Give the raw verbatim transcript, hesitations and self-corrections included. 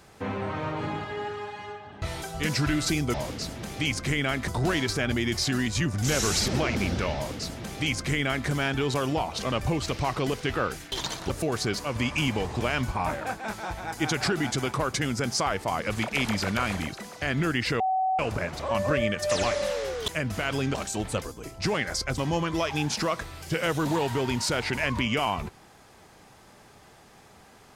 Introducing the Dogs. These canine greatest animated series you've never seen. Lightning Dogs. These canine commandos are lost on a post-apocalyptic Earth. The forces of the evil Glampire. It's a tribute to the cartoons and sci-fi of the eighties and nineties, and Nerdy Show hell-bent on bringing it to life. And battling the Dogs sold separately. Join us as the moment lightning struck to every world-building session and beyond.